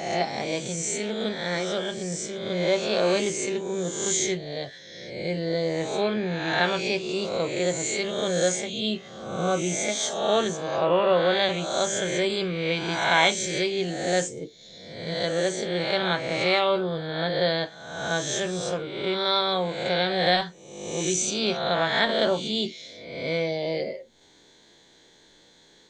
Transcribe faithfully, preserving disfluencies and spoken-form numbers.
لكن السيليكون انا عايز اقولك ان السيليكون ده في قوالب سيليكون بتخش الفرن عمل فيها كيك او كده، فالسيليكون ده صحي وما بيسيحش خالص بالحرارة ولا بيتأثر زي ما بيتفاعلش زي البلاستيك. البلاستيك بيتكلم عن التفاعل والمادة عشان مسرطنة والكلام ده وبيسيح طبعا. حتى لو في